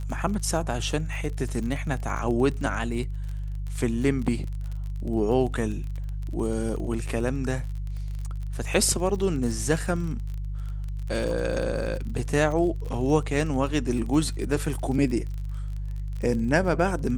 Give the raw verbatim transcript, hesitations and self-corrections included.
محمد سعد عشان حتة ان احنا تعودنا عليه في الليمبي وعوكل و... والكلام ده، فتحس برضو ان الزخم آه بتاعه هو كان واخد الجزء ده في الكوميديا. انما بعد